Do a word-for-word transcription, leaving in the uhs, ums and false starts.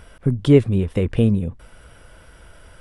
Forgive me if they pain you.